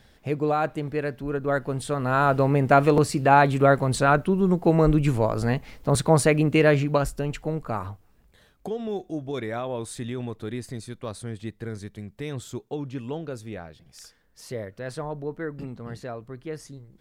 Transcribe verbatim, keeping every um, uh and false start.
regular a temperatura do ar-condicionado, aumentar a velocidade do ar-condicionado, tudo no comando de voz, né? Então você consegue interagir bastante com o carro. Como o Boreal auxilia o motorista em situações de trânsito intenso ou de longas viagens? Certo, essa é uma boa pergunta, Marcelo, porque assim,